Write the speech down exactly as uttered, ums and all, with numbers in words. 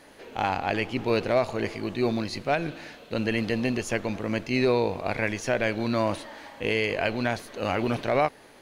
a, al equipo de trabajo del Ejecutivo Municipal, donde el Intendente se ha comprometido a realizar algunos, eh, algunas, algunos trabajos.